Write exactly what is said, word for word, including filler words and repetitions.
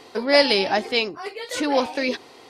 Really, I think two or three